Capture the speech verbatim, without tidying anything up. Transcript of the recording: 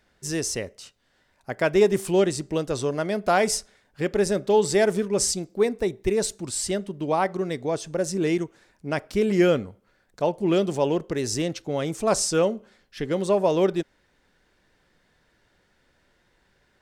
dezessete. A cadeia de flores e plantas ornamentais representou zero vírgula cinquenta e três por cento do agronegócio brasileiro naquele ano. Calculando o valor presente com a inflação, chegamos ao valor de